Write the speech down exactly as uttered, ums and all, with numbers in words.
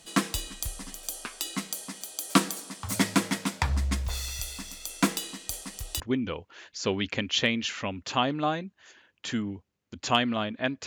window. So we can change from timeline to the timeline and